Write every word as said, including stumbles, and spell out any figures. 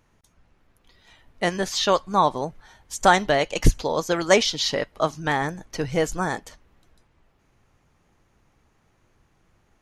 In this short novel, Steinbeck explores the relationship of man to his land.